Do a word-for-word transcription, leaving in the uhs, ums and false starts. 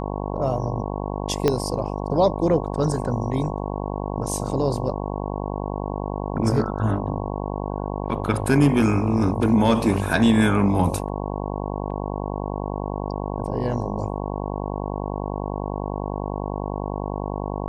اه مش كده الصراحة، كنت بلعب كورة وكنت بنزل تمرين، بس خلاص بقى زهقت. لا، فكرتني بال... بالماضي والحنين إلى الماضي. كانت أيام والله.